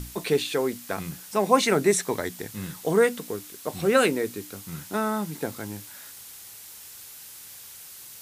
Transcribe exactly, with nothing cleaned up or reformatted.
決勝行った、うん、その星野ディスコがいて「うん、あれ?」とか言って「早いね」って言ったら「うん、ああ」みたいな感じで